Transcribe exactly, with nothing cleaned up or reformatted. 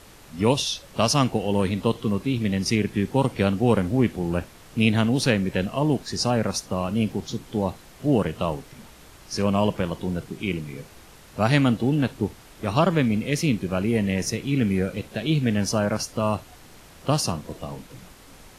Jos tasanko-oloihin tottunut ihminen siirtyy korkean vuoren huipulle, niin hän useimmiten aluksi sairastaa niin kutsuttua vuoritautia. Se on Alpeilla tunnettu ilmiö. Vähemmän tunnettu ja harvemmin esiintyvä lienee se ilmiö, että ihminen sairastaa tasankotautia.